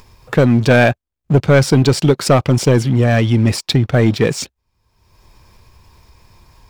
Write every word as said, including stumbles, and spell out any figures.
and uh, the person just looks up and says, yeah, you missed two pages.